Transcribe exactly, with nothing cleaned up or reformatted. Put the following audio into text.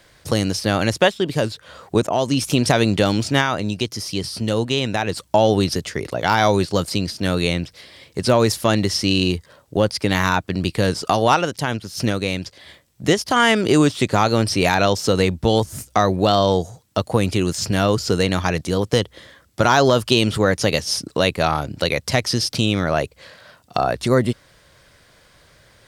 play in the snow, and especially because with all these teams having domes now and you get to see a snow game, that is always a treat. Like, I always love seeing snow games. It's always fun to see what's going to happen because a lot of the times with snow games, this time it was Chicago and Seattle, so they both are well acquainted with snow, so they know how to deal with it. But I love games where it's like a like a, like a Texas team or like uh, Georgia.